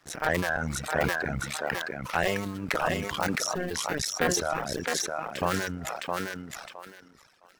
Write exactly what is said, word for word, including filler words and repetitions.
Seine, seine, seine, ein Gramm Praxis ist besser als Tonnen, Tonnen, Tonnen.